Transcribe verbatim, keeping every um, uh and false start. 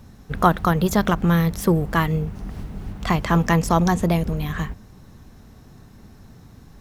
ก่อนก่อนที่จะกลับมาสู่การถ่ายทำการซ้อมการแสดงตรงเนี้ยค่ะ